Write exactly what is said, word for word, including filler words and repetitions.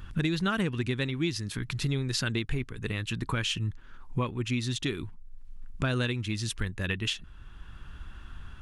But he was not able to give any reasons for continuing the Sunday paper that answered the question, what would Jesus do, by letting Jesus print that edition.